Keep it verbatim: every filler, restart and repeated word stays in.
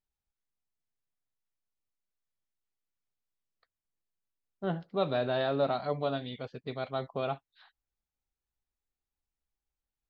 Eh, vabbè, dai, allora è un buon amico se ti parla ancora.